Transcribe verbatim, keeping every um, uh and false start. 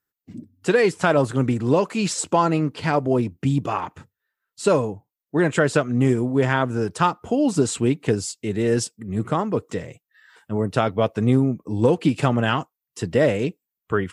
Today's title is going to be Loki spawning Cowboy Bebop. So we're going to try something new. We have the top pulls this week because it is New Comic Book Day. And we're going to talk about the new Loki coming out today. Pretty